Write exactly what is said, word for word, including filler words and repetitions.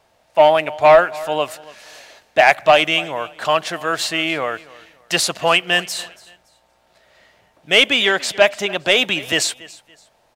falling apart, full of backbiting or controversy or disappointment. Maybe you're expecting a baby this